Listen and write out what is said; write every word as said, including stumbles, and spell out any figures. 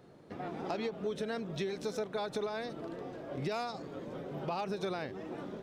अब ये पूछना हम जेल से सरकार चलाएं या बाहर से चलाएं।